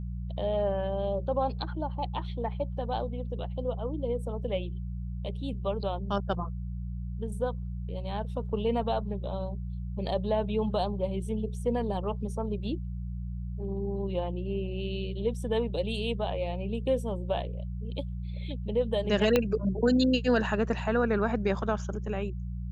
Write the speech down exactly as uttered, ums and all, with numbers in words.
آه طبعا احلى ح... احلى حته بقى، ودي بتبقى حلوه قوي، اللي هي صلاه العيد. اكيد برضو عن. اه طبعا. بالظبط. يعني عارفه كلنا بقى بنبقى من قبلها بيوم بقى مجهزين لبسنا اللي هنروح نصلي بيه. ويعني اللبس ده بيبقى ليه ايه بقى، يعني ليه قصص بقى يعني. بنبدأ ده نجهز. غير البونبوني والحاجات الحلوة اللي الواحد بياخدها في صلاة العيد.